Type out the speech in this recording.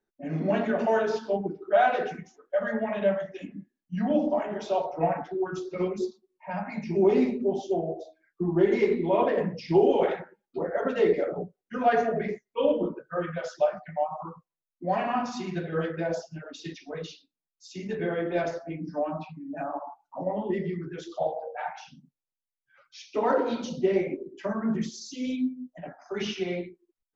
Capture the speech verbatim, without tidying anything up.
And when your heart is filled with gratitude for everyone and everything, you will find yourself drawn towards those happy, joyful souls who radiate love and joy wherever they go. Your life will be filled with the very best life can offer. Why not see the very best in every situation? See the very best being drawn to you now. I want to leave you with this call to action. Start each day determined to see and appreciate